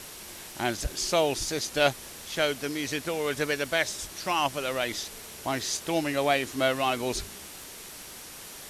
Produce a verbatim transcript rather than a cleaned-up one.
as Soul Sister showed the Musidora to be the best trial for the race by storming away from her rivals.